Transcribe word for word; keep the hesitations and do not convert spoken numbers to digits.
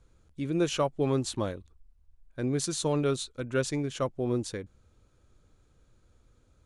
Even the shopwoman smiled, and Missus Saunders, addressing the shopwoman, said,